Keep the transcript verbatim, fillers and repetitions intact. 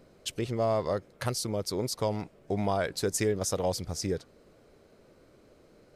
sprechen wir, kannst du mal zu uns kommen, um mal zu erzählen, was da draußen passiert.